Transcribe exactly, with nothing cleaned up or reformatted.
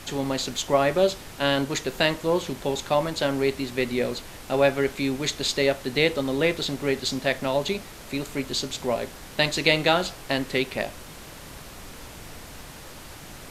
to all my subscribers and wish to thank those who post comments and rate these videos. However, if you wish to stay up to date on the latest and greatest in technology, feel free to subscribe. Thanks again, guys, and take care.